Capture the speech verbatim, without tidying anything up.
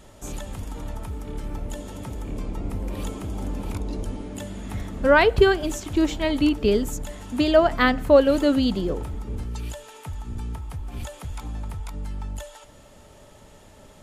Write your institutional details below and follow the video.